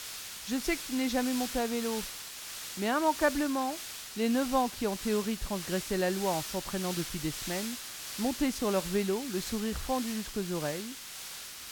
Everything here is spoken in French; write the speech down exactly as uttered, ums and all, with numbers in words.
Je sais que tu n'es jamais monté à vélo, mais immanquablement, les neuf ans qui en théorie transgressaient la loi en s'entraînant depuis des semaines, montés sur leur vélo, le sourire fendu jusqu'aux oreilles,